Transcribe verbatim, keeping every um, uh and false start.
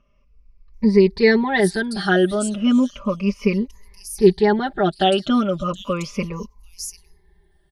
যেতিয়া মোৰ এজন ভাল বন্ধুৱে মোক ঠগিছিল তেতিয়া মই প্ৰতাৰিত অনুভৱ কৰিছিলোঁ।